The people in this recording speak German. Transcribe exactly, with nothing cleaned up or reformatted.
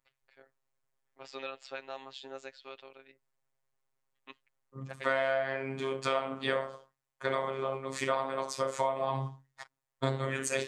Okay. Was, wenn du dann zwei Namen hast, stehen da sechs Wörter oder wie? Hm. Wenn du dann, ja, genau, wenn du dann nur viele haben wir noch zwei Vornamen. Wenn du jetzt echt